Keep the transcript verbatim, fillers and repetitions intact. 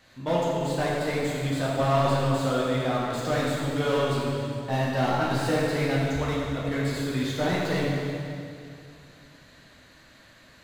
Multiple state teams from New South Wales and also the um, Australian schoolgirls and, and uh, under seventeen, under twenty appearances for the Australian team.